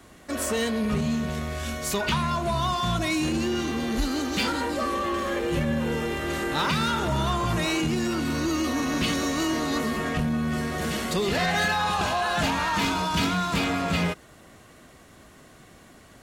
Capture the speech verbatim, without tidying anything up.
Me, so I want you. I want you. I want you to let it all out.